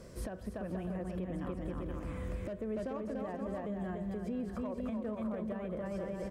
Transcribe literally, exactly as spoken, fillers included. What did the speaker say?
subsequently has given up. But the result of that has been a disease called endocarditis.